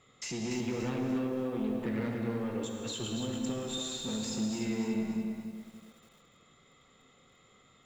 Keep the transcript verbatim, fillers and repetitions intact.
Sigue llorando y enterrando a, los, a sus muertos, sigue